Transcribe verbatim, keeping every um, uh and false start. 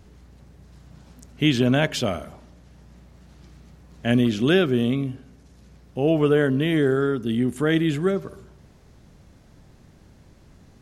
He's in exile. And he's living over there near the Euphrates River.